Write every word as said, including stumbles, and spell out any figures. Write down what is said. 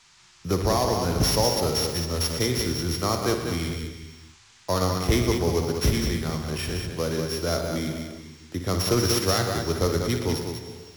The problem that assaults us in most cases is not that we are not capable of achieving our mission, but it's that we become so distracted with other people's